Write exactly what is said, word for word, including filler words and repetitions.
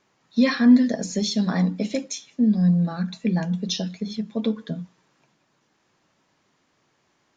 Hier handelt es sich um einen effektiven neuen Markt für landwirtschaftliche Produkte.